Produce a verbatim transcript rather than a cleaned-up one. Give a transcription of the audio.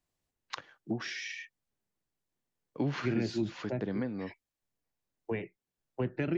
Ush, uf, Y eso fue resulta que tremendo. fue, fue terrible.